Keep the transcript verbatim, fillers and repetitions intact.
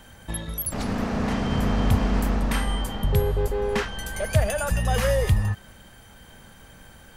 Get the hell out of my way!